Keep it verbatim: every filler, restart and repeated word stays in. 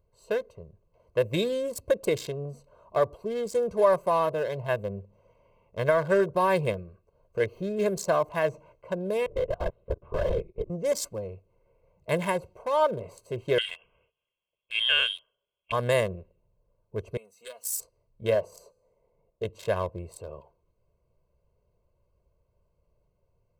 certain that these petitions are pleasing to our Father in heaven and are heard by him, for he himself has commanded us to pray in this way and has promised to hear Amen, which means yes, yes, it shall be so.